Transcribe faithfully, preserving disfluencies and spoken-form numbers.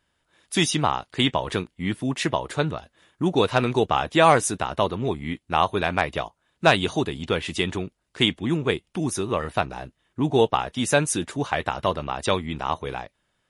最起码可以保证渔夫吃饱穿暖。如果他能够把第二次打到的墨鱼拿回来卖掉，那以后的一段时间中可以不用为肚子饿而犯难。如果把第三次出海打到的马鲛鱼拿回来，